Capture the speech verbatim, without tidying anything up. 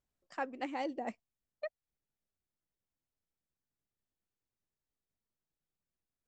cabe na realidade.